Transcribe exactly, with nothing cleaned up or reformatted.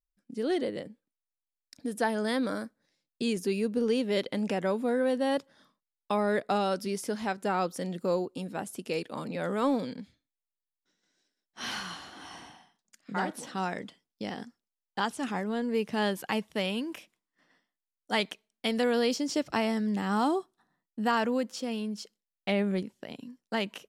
deleted it. The dilemma is, do you believe it and get over with it, or uh, do you still have doubts and go investigate on your own? That's hard. Yeah, that's a hard one, because I think, like, in the relationship I am now, that would change everything. Like,